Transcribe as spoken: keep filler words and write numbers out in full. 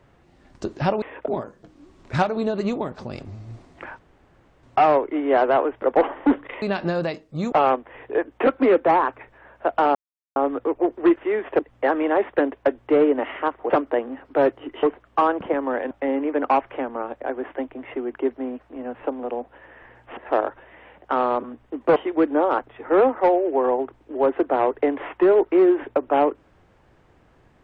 How do we weren't? How do we know that you weren't clean? Oh, yeah, that was trouble. How do we not know that you... Um, it took me aback. Uh, um, refused to... I mean, I spent a day and a half with something, but both on camera and, and even off camera, I was thinking she would give me, you know, some little... her. Um, but she would not. Her whole world was about, and still is about,